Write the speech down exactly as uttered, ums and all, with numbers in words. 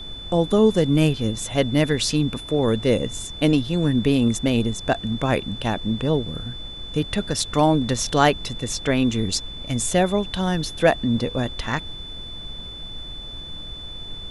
Although the natives had never seen before this any human beings made as Button-Bright and Captain Bill were, they took a strong dislike to the strangers and several times threatened to attack